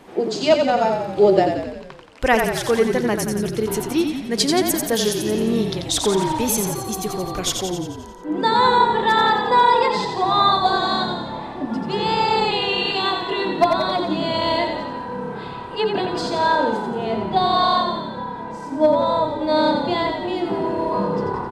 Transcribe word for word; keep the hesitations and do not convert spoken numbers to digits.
учебного года. Праздник в школе-интернате номер тридцать три начинается с торжественной линейки школьных песен и стихов про школу. Нам родная школа двери открывает, и промчалась лето, словно пять минут.